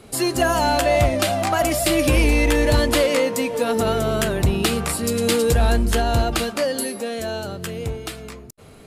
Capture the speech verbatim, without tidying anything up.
जावे परसी हीर रांझे दी कहानी च रांझा बदल गया वे।